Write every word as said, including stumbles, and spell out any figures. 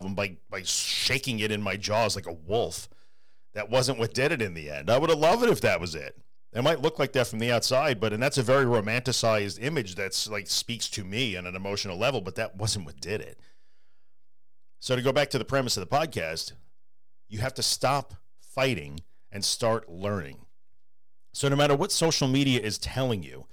by by shaking it in my jaws like a wolf. That wasn't what did it in the end. I would have loved it if that was it. It might look like that from the outside, but and that's a very romanticized image that's like speaks to me on an emotional level, but that wasn't what did it. So to go back to the premise of the podcast, you have to stop fighting and start learning. So no matter what social media is telling you,